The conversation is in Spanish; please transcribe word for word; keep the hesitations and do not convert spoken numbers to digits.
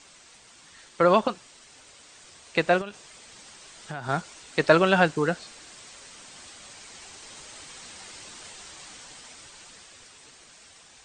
Pero vos, con- ¿qué tal con, ajá, ¿qué tal con las alturas?